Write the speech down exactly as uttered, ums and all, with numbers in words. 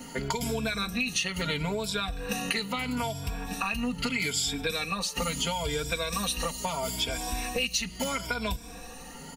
è come una radice velenosa che vanno a nutrirsi della nostra gioia, della nostra pace e ci portano